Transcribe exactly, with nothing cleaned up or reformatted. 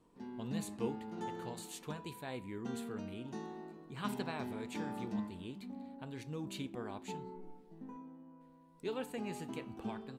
On this boat, it costs twenty-five euros for a meal. You have to buy a voucher if you want to eat, and there's no cheaper option. The other thing is that getting parked in